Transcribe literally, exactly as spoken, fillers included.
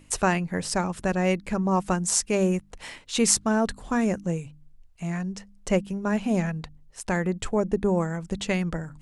Satisfying herself that I had come off unscathed, she smiled quietly and, taking my hand, started toward the door of the chamber.